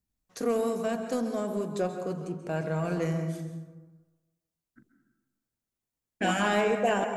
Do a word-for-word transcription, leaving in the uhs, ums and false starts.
Trovato un nuovo gioco di parole. Dai, dai.